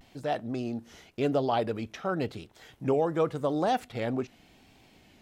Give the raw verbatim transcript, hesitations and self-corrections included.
does that mean in the light of eternity? Nor go to the left hand, which